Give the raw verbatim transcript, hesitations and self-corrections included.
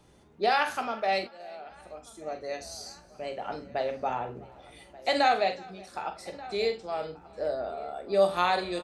Ja, ga maar bij de grondstewardess, bij, de, an- bij een balie. En daar werd het niet geaccepteerd, want uh, Johari